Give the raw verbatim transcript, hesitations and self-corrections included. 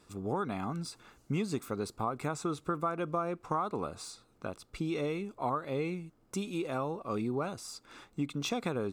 War nouns. Music for this podcast was provided by Pradelous. That's P A R A D E L O U S. You can check out his